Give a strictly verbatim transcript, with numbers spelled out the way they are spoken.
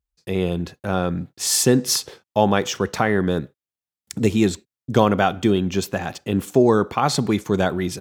And um, since All Might's retirement, that he has gone about doing just that, and for possibly for that reason.